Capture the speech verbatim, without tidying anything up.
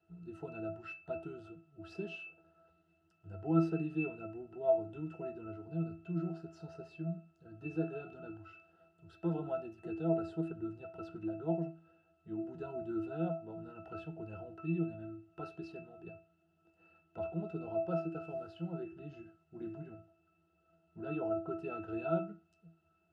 Des fois, on a la bouche pâteuse ou sèche. On a beau un saliver, on a beau boire deux ou trois litres dans la journée, on a toujours cette sensation désagréable dans la bouche. Donc, ce n'est pas vraiment un indicateur. La soif, elle doit venir presque de la gorge. Et au bout d'un ou deux verres, ben, on a l'impression qu'on est rempli, on n'est même pas spécialement bien. Par contre, on n'aura pas cette information avec les jus ou les bouillons. Où là, il y aura le côté agréable,